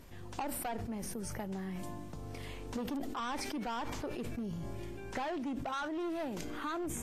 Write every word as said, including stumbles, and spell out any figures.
और फर्क महसूस करना है। लेकिन आज की बात तो इतनी ही। कल दीपावली है, हम